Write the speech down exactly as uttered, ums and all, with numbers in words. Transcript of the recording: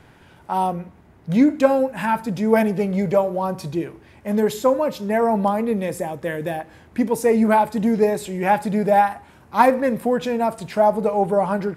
Um, you don't have to do anything you don't want to do. And there's so much narrow-mindedness out there that people say you have to do this or you have to do that. I've been fortunate enough to travel to over one hundred